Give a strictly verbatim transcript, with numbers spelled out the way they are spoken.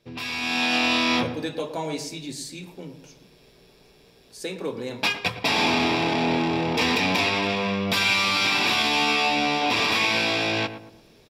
Vai poder tocar um A C D C com... sem problema.